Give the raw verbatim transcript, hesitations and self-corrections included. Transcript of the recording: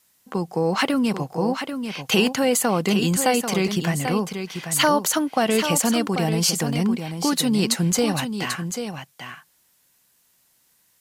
보고 활용해보고 데이터에서 얻은 인사이트를 기반으로 사업 성과를 개선해보려는 시도는 꾸준히 존재해왔다.